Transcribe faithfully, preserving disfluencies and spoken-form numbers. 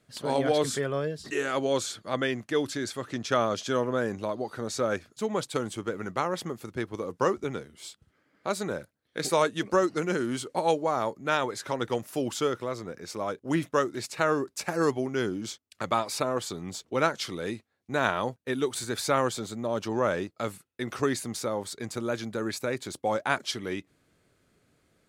That's what I you're was, asking for your lawyers? Yeah, I was. I mean, guilty as fucking charged. Do you know what I mean? Like, what can I say? It's almost turned into a bit of an embarrassment for the people that have broke the news, hasn't it? It's like, you broke the news, oh wow, now it's kind of gone full circle, hasn't it? It's like, we've broke this ter- terrible news about Saracens, when actually, now, it looks as if Saracens and Nigel Wray have increased themselves into legendary status by actually